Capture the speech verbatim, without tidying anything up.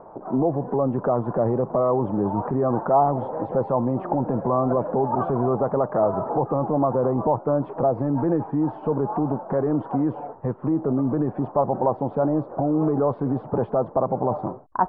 um novo plano de cargos e carreira para os mesmos, criando cargos, especialmente contemplando a todos os servidores daquela casa. Portanto, uma matéria importante, trazendo benefícios, sobretudo queremos que isso reflita no benefício para a população cearense, com um melhor serviço prestado para a população.